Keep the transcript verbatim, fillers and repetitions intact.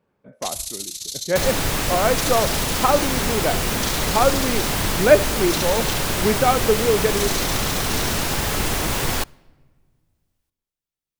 fast release. Okay? Alright, so how do we do that? How do we bless people without the wheel getting